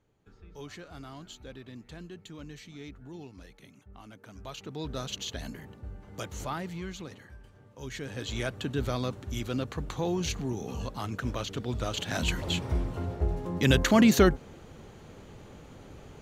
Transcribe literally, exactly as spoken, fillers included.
OSHA announced that it intended to initiate rulemaking on a combustible dust standard. But five years later, OSHA has yet to develop even a proposed rule on combustible dust hazards. In a twenty thirteen